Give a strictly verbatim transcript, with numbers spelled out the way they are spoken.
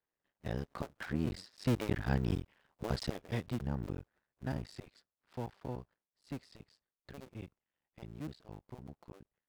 Alcott Trees, Sidir Hani. WhatsApp at the number nine six four four six six three eight and use our promo code